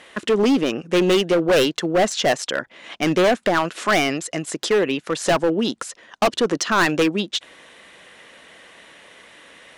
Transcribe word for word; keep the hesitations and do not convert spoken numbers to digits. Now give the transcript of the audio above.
After leaving, they made their way to Westchester and there found friends and security for several weeks, up to the time they reached